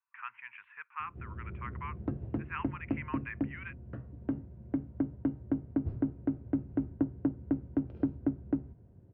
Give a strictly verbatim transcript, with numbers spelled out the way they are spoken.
conscientious hip-hop that we're going to talk about. This album, when it came out, debuted it.